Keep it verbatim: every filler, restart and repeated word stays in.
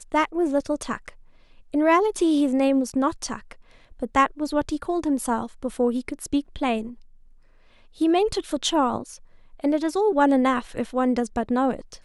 That was little Tuck. In reality his name was not Tuck, but that was what he called himself before he could speak plain. He meant it for Charles, and it is all well enough if one does but know it.